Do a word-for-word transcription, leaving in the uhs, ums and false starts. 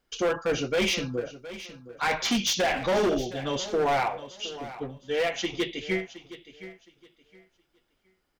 historic preservation with. I teach that gold in those four hours. They actually get to hear.